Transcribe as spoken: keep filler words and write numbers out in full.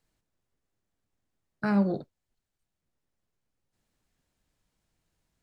啊，我